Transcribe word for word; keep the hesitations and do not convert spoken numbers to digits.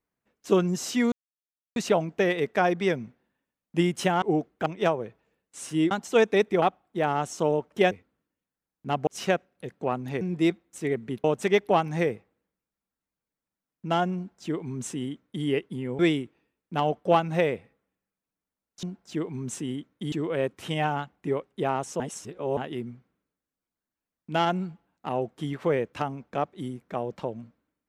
遵守上帝的诫命，而且有功耀的，是所得着耶稣基督那密切的关系，建立这个密这个关系，咱就唔是伊的羊，对，若有关系，就唔是伊就会听到耶稣的声音，咱也有机会通甲伊沟通。